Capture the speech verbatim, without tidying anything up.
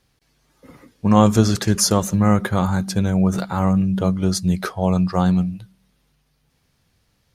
When I visited South America, I had dinner with Aaron, Douglas, Nicole and Raymond.